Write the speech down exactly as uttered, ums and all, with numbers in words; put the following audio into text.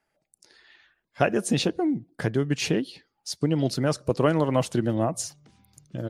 Haideți să începem, ca de obicei. Spunem mulțumesc patronilor noștri minunați